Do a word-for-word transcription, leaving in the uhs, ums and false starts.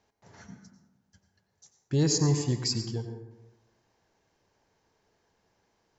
песни фиксики